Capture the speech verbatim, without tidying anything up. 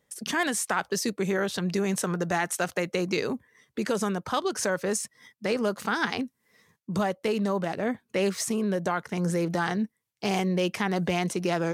trying to stop the superheroes from doing some of the bad stuff that they do. Because on the public surface, they look fine, but they know better. They've seen the dark things they've done, and they kind of band together